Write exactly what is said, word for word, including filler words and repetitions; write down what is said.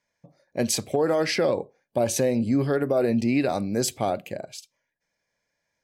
and support our show by saying you heard about Indeed on this podcast.